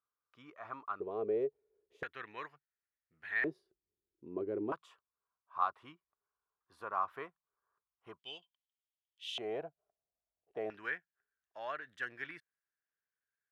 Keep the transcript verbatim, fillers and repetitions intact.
کی اہم انواع میں شتر مرغ، بھینس، مگرمچھ، ہاتھی، زرافے، ہپو، شیر، تیندوے اور جنگلی